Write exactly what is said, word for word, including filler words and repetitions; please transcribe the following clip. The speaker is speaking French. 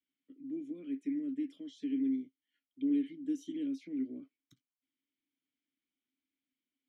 Beauvoir est témoin d'étranges cérémonies, dont les rites d'incinération du roi.